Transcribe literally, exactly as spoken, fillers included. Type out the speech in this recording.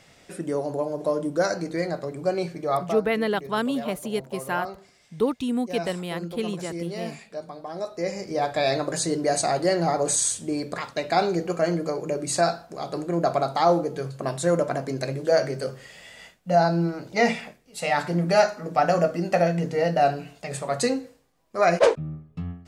Video ngobrol-ngobrol juga gitu ya, nggak tahu juga nih video apa. जो ban अल-अक़वामी हैसियत के साथ दो टीमों के दरमियान खेली जाती है. Gampang banget ya, ya kayak ngebersihin biasa aja, nggak harus dipraktekan gitu. Kalian juga udah bisa atau mungkin udah pada tahu gitu. Penontonnya udah pada pintar juga gitu. Dan ya yeah, saya yakin juga lu pada udah pintar gitu ya. Dan thanks for watching, bye bye.